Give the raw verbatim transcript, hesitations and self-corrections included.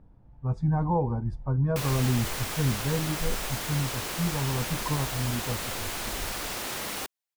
La sinagoga ha risparmiato dalle distruzioni belliche azioni cattive ad una piccola comunità superstite.